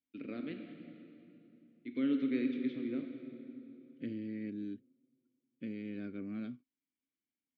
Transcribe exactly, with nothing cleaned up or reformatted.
El ramen. ¿Y cuál es el otro que he dicho que se ha olvidado? El, eh, la carbonara.